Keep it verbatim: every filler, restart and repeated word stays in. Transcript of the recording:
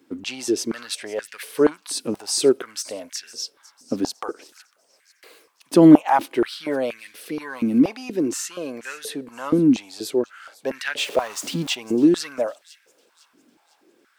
of Jesus' ministry as the fruits of the circumstances of his birth. It's only after hearing and fearing and maybe even seeing those who'd known Jesus or been touched by his teaching losing their